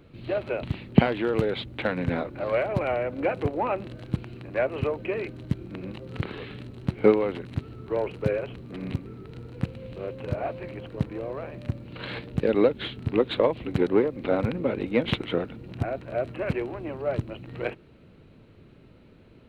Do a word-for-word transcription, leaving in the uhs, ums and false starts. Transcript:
Yes, sir. How's your list turning out? Uh, well, I haven't got but one, and that was okay. Mm-hmm. Who was it? Ross Bass. Mm-hmm. But uh, I think it's going to be all right. It looks looks awfully good. We haven't found anybody against us, hardly. I, I tell you, when you're right, Mister President.